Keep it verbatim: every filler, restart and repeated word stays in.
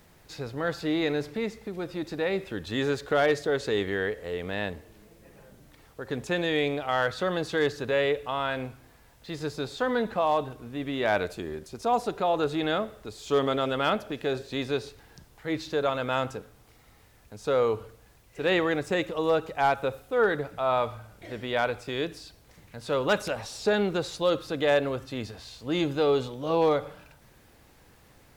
His mercy and His peace be with you today through Jesus Christ our Savior. Amen. We're continuing our sermon series today on Jesus' sermon called the Beatitudes. It's also called, as you know, the Sermon on the Mount because Jesus preached it on a mountain. And so today we're going to take a look at the third of the Beatitudes. And so let's ascend the slopes again with Jesus. Leave those lower